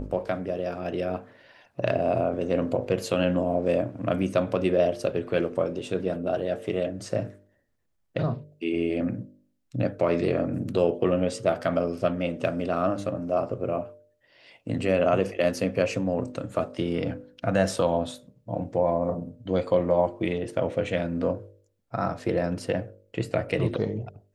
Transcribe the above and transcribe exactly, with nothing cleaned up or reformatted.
un po' cambiare aria, eh, vedere un po' persone nuove, una vita un po' diversa, per quello poi ho deciso di andare a Firenze e, Ah, e- e poi eh, dopo l'università ha cambiato totalmente, a Milano sono andato, però in generale Firenze mi piace molto, infatti adesso ho, ho un po' due colloqui, stavo facendo a Firenze, ci sta che ok. ritorno.